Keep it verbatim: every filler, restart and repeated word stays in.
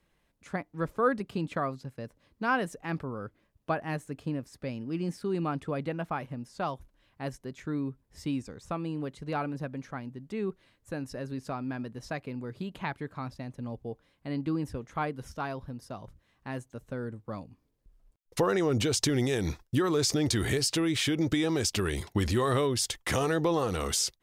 tra- referred to King Charles the Fifth not as emperor, but as the King of Spain, leading Suleiman to identify himself as the true Caesar, something which the Ottomans have been trying to do since, as we saw in Mehmed the Second, where he captured Constantinople, and in doing so tried to style himself as the Third Rome. For anyone just tuning in, you're listening to History Shouldn't Be a Mystery with your host, Connor Bolanos.